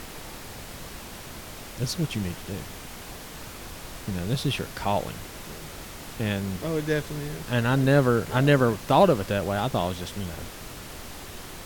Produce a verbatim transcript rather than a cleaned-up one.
This is what you need to do. You know, this is your calling. And oh, it definitely is. And I never, I never thought of it that way. I thought it was just, you know,